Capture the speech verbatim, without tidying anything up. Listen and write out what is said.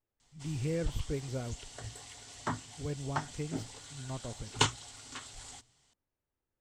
The hair springs out when one thinks not of it.